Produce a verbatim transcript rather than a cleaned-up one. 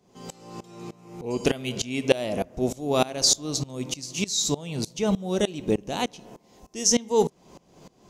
Outra medida era povoar as suas noites de sonhos de amor à liberdade, desenvolver